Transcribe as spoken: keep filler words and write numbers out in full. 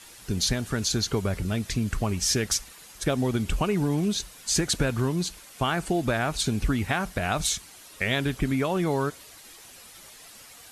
in San Francisco back in nineteen twenty-six. It's got more than twenty rooms, six bedrooms, five full baths, and three half baths. And it can be all yours.